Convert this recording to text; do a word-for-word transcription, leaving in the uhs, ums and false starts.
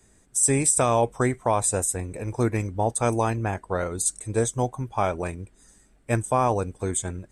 C-style preprocessing including multi-line macros, conditional compiling, and file inclusion